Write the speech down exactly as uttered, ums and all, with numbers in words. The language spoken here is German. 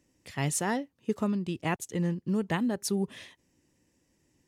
Kreissaal, hier kommen die ÄrztInnen nur dann dazu,